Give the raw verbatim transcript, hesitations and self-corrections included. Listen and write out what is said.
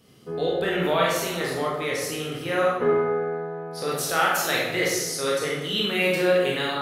Open voicing is what we are seeing here. So it starts like this. So it's an E major in a